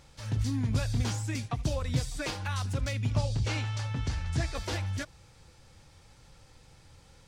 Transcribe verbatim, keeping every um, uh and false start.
Mm, let me see a forty, a Saint Ab to maybe O E. Take a pic.